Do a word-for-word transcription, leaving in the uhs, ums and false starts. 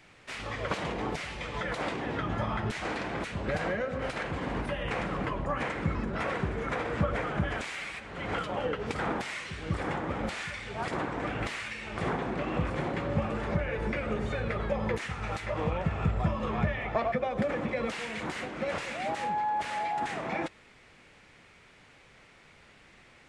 Oh, come on, put it together for me.